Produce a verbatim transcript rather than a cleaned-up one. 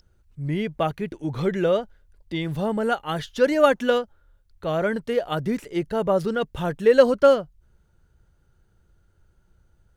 मी पाकीट उघडलं तेव्हा मला आश्चर्य वाटलं, कारण ते आधीच एका बाजूनं फाटलेलं होतं.